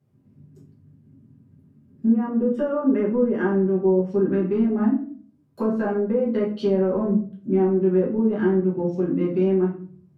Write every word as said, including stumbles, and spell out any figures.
Nyamdu toy on ɓe ɓuri andugo fulɓe be man? Kosam be dakkere on nyamdu ɓe ɓuri andugo fulɓe be man.